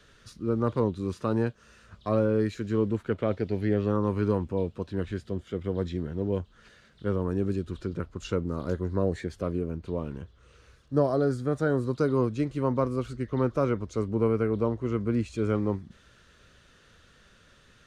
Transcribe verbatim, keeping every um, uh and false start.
na pewno tu zostanie, ale jeśli chodzi o lodówkę, pralkę, to wyjeżdża na nowy dom po, po tym, jak się stąd przeprowadzimy, no bo wiadomo, nie będzie tu wtedy tak potrzebna, a jakąś małą się wstawi ewentualnie. No, ale zwracając do tego, dzięki Wam bardzo za wszystkie komentarze podczas budowy tego domku, że byliście ze mną.